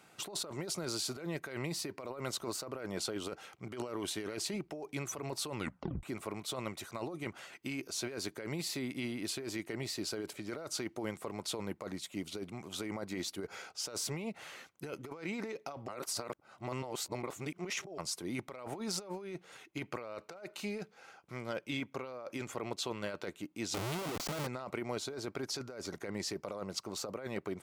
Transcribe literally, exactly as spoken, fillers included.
Шло совместное заседание комиссии парламентского собрания Союза Беларуси и России по информационным, информационным технологиям и связи комиссии и связи комиссии Совета Федерации по информационной политике и вза взаимодействию со СМИ. Говорили об и про вызовы, и про атаки, и про информационные атаки. И с нами на прямой связи председатель комиссии парламентского собрания по информационной